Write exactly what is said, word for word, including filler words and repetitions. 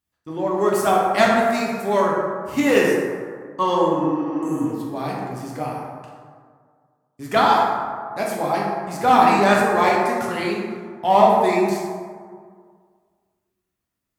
The Lord works out everything for his own. Why? Because he's God. He's God. That's why. He's God. He has a right to claim all things